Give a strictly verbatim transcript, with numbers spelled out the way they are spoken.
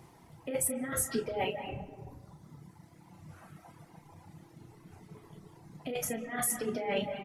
It's a nasty day. It's a nasty day.